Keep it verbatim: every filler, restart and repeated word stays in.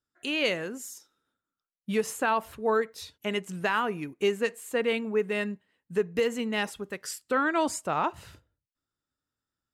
is your self-worth and its value? Is it sitting within the busyness with external stuff?